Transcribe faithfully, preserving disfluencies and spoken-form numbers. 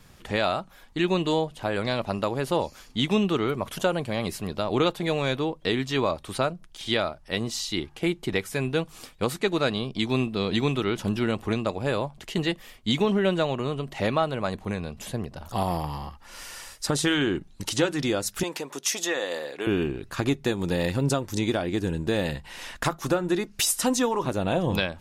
돼야 일 군도 잘 영향을 받는다고 해서 이 군도를 막 투자하는 경향이 있습니다. 올해 같은 경우에도 엘지와 두산, 기아, 엔씨, 케이티, 넥센 등 여섯 개 구단이 이 군도, 이 군도를 전주훈련을 보낸다고 해요. 특히 이제 이 군 훈련장으로는 좀 대만을 많이 보내는 추세입니다. 아, 사실 기자들이야 스프링 캠프 취재를 가기 때문에 현장 분위기를 알게 되는데 각 구단들이 비슷한 지역으로 가잖아요. 네.